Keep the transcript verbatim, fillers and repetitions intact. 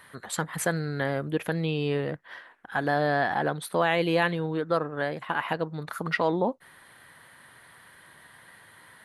حسام حسن آه، مدير فني آه، على على مستوى عالي يعني، ويقدر يحقق حاجة بالمنتخب إن شاء الله.